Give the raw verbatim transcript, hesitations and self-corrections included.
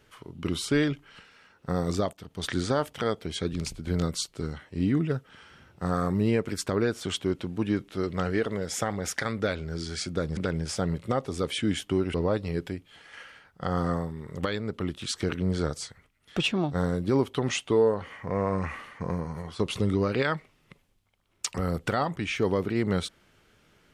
в Брюссель завтра-послезавтра, то есть одиннадцатого-двенадцатого июля. Мне представляется, что это будет, наверное, самое скандальное заседание, скандальный саммит НАТО за всю историю существования этой военно-политической организации. Почему? Дело в том, что, собственно говоря, Трамп еще во время